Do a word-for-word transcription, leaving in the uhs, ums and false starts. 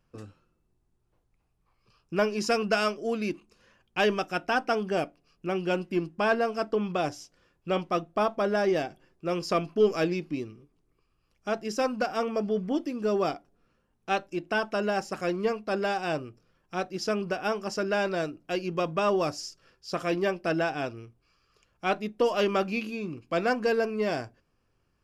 ng isang daang ulit ay makatatanggap ng gantimpalang katumbas ng pagpapalaya ng sampung alipin, at isang daang mabubuting gawa at itatala sa kanyang talaan, at isang daang kasalanan ay ibabawas sa kanyang talaan, at ito ay magiging pananggalang niya